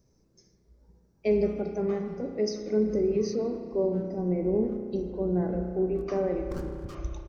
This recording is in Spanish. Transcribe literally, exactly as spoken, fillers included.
El departamento es fronterizo con Camerún y con la República del Congo.